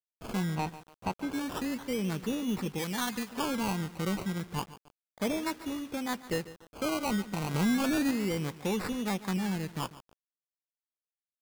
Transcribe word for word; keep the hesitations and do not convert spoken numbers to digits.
さんが殺人数世のゲームでボナード・ソーラーに殺された。これが起因となって、ソーラムからモンゴメリーへの行進が行われた。